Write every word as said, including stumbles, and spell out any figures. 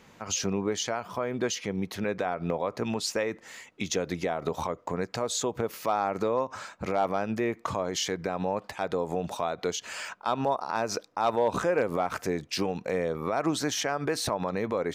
جنوب شرق خواهیم داشت که میتونه در نقاط مستعد ایجاد گرد و خاک کنه. تا صبح فردا روند کاهش دما تداوم خواهد داشت، اما از اواخر وقت جمعه و روز شنبه سامانه بارشی